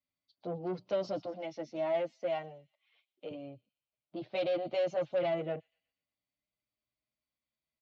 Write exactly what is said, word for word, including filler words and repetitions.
tus gustos o tus necesidades sean eh, diferentes o fuera de lo